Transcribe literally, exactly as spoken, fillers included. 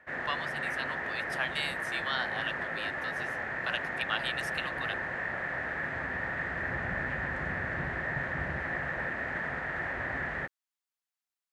Vamos ceniza, no puede echarle encima a la comida, entonces, para que te imagines qué locura.